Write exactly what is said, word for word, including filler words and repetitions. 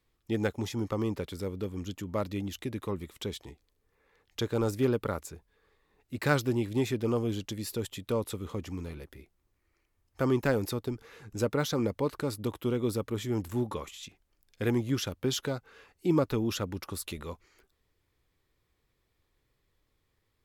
Jednak musimy pamiętać o zawodowym życiu bardziej niż kiedykolwiek wcześniej. Czeka nas wiele pracy i każdy niech wniesie do nowej rzeczywistości to, co wychodzi mu najlepiej. Pamiętając o tym, zapraszam na podcast, do którego zaprosiłem dwóch gości. Remigiusza Pyszka i Mateusza Buczkowskiego.